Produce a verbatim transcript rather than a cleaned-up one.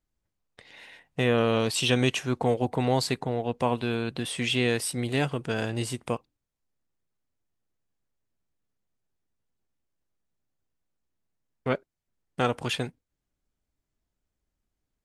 Et euh, si jamais tu veux qu'on recommence et qu'on reparle de, de sujets euh, similaires, ben, n'hésite pas. Ouais, à la prochaine.